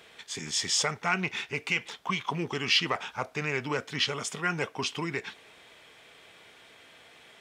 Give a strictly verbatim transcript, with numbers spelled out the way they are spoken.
sessanta anni, e che qui comunque riusciva a tenere due attrici alla stragrande, a costruire